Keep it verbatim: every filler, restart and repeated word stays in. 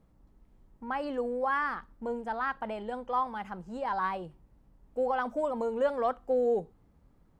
ไม่รู้ว่ามึงจะลากประเด็นเรื่องกล้องมาทำเหี้ยอะไรกูกำลังพูดกับมึงเรื่องรถกู